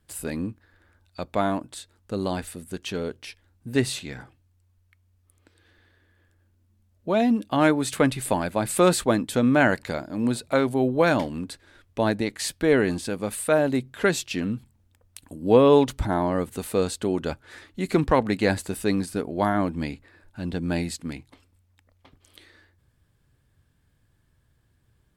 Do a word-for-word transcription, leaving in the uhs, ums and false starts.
thing about the life of the church this year. When I was twenty-five, I first went to America and was overwhelmed by the experience of a fairly Christian world power of the First Order. You can probably guess the things that wowed me and amazed me.